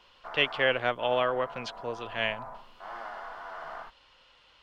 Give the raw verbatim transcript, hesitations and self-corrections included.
Take care to have all our weapons close at hand.